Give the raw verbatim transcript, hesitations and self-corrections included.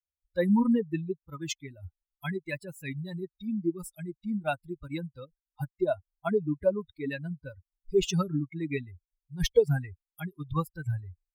तैमूरने दिल्लीत प्रवेश केला आणि त्याच्या सैन्याने तीन दिवस आणि तीन रात्रीपर्यंत हत्या आणि लुटालूट केल्यानंतर हे शहर लुटले गेले, नष्ट झाले आणि उद्ध्वस्त झाले.